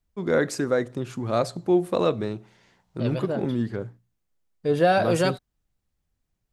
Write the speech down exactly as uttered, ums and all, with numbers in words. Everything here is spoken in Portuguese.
lugar que você vai que tem churrasco, o povo fala bem. Eu É nunca verdade. comi, cara. Eu já, eu Mas já, sempre.